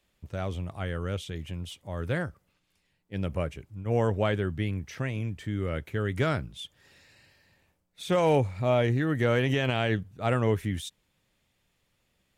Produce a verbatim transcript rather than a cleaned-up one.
one thousand I R S agents are there in the budget, nor why they're being trained to uh, carry guns. So uh, here we go. And again, I, I don't know if you've